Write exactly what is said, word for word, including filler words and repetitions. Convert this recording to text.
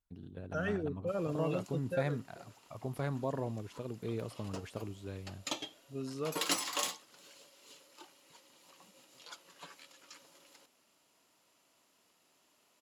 لما ايوه لما فعلا انا بتفرج لاحظت اكون فاهم، فعلا. اكون فاهم بره هما بيشتغلوا بايه اصلا ولا بيشتغلوا ازاي يعني. بالظبط.